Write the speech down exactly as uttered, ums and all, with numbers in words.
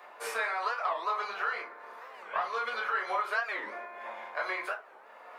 Saying I li I'm living the dream. I'm living the dream. What does that mean? That means